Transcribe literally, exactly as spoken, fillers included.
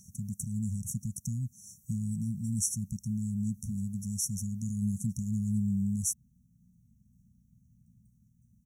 tedy tréner architektov na meste potom môj projekt, kde sa zaoberám nejakým plánovaním mesta.